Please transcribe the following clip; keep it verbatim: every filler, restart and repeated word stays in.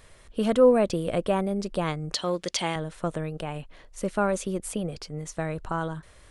He had already again and again told the tale of Fotheringay, so far as he had seen it in this very parlour.